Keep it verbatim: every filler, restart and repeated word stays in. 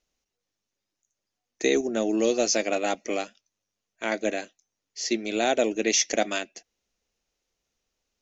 Té una olor desagradable, agra, similar al greix cremat.